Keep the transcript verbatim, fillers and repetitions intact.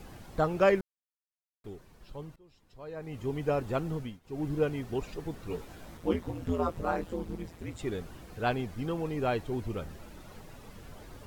টাঙ্গাইল সন্তোষ ছয়ানি জমিদার জাহ্নবী চৌধুরানীর বর্ষপুত্র বৈকুণ্ঠনাথ রায় চৌধুরীর স্ত্রী ছিলেন রানী দিনমণি রায় চৌধুরানী।